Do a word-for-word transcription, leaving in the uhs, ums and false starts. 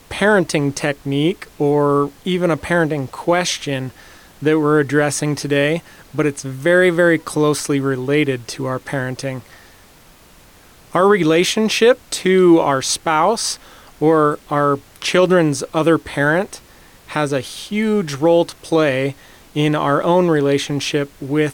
parenting technique or even a parenting question that we're addressing today, but it's very, very closely related to our parenting. Our relationship to our spouse or our children's other parent has a huge role to play in our own relationship with